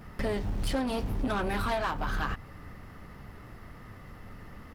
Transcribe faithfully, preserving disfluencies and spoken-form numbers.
คือช่วงนี้นอนไม่ค่อยหลับอะค่ะ